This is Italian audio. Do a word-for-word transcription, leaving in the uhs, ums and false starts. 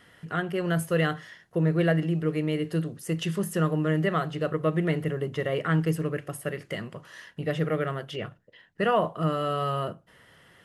Anche una storia come quella del libro che mi hai detto tu, se ci fosse una componente magica, probabilmente lo leggerei anche solo per passare il tempo. Mi piace proprio la magia. Però, eh,